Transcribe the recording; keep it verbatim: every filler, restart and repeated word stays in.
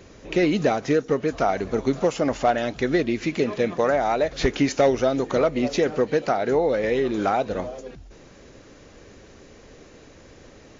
che i dati del proprietario, per cui possono fare anche verifiche in tempo reale se chi sta usando quella bici è il proprietario o è il ladro.